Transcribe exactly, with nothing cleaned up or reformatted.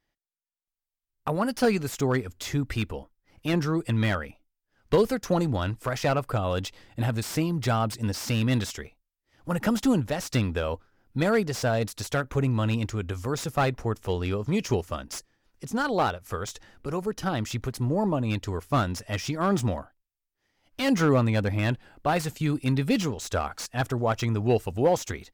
I want to tell you the story of two people, Andrew and Mary. Both are twenty-one, fresh out of college, and have the same jobs in the same industry. When it comes to investing, though, Mary decides to start putting money into a diversified portfolio of mutual funds. It's not a lot at first, but over time she puts more money into her funds as she earns more. Andrew, on the other hand, buys a few individual stocks after watching The Wolf of Wall Street.